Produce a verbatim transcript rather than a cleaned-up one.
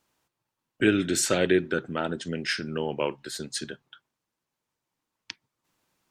Bill decided that management should know about this incident.